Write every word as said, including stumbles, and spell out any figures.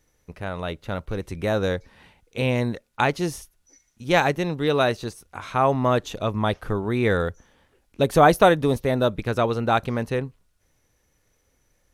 and kind of like trying to put it together. And I just, yeah, I didn't realize just how much of my career, like, so I started doing stand-up because I was undocumented.